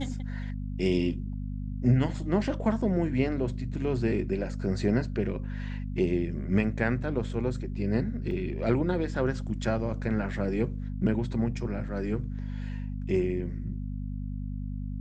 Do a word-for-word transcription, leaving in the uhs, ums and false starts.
Eh, no, no recuerdo muy bien los títulos de, de las canciones, pero eh, me encantan los solos que tienen. Eh, alguna vez habré escuchado acá en la radio, me gusta mucho la radio. eh,